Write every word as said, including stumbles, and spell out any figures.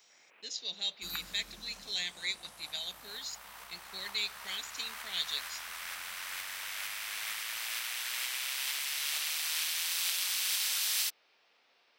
This will help you effectively collaborate with developers and coordinate cross-team projects.